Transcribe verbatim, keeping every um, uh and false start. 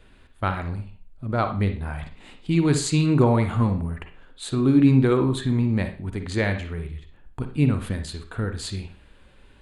Finally, about midnight, he was seen going homeward, saluting those whom he met with exaggerated but inoffensive courtesy.